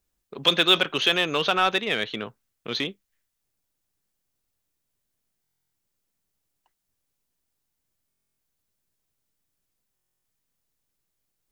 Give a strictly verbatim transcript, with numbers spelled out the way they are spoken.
Ponte tú de percusiones, no usan la batería, me imagino. ¿O sí?